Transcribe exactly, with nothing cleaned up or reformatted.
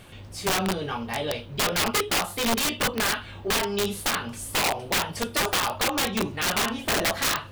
เชื่อมือน้องได้เลยเดี๋ยวน้องติดต่อซินดี้ปุ๊บนะวันนี้สั่งสองวันชุดเจ้าสาวก็มาอยู่หน้าบ้านที่เฟิร์นแล้วค่ะ